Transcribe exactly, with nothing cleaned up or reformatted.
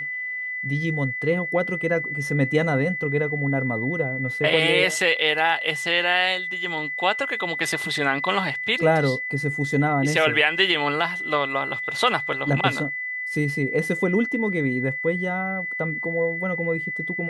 Digimon tres o cuatro que era que se metían adentro, que era como una armadura, no sé cuál era. Ese era, ese era el Digimon cuatro que como que se fusionaban con los espíritus Claro, que se fusionaban y se ese. volvían Digimon las, los- los- las personas, pues los Las humanos. personas. Sí, sí, ese fue el último que vi. Después ya, tam- como, bueno, como dijiste tú, como